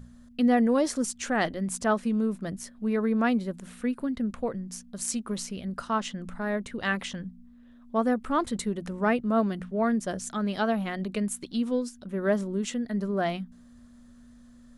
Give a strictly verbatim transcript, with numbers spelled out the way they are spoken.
In their noiseless tread and stealthy movements, we are reminded of the frequent importance of secrecy and caution prior to action, while their promptitude at the right moment warns us, on the other hand, against the evils of irresolution and delay.